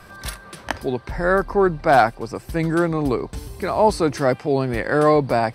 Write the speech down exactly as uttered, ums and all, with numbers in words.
Pull the paracord back with a finger in the loop. You can also try pulling the arrow back